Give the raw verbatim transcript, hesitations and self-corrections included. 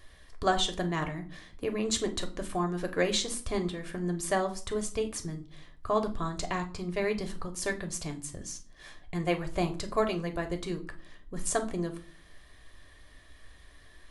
blush of the matter, the arrangement took the form of a gracious tender from themselves to a statesman called upon to act in very difficult circumstances, and they were thanked accordingly by the Duke with something of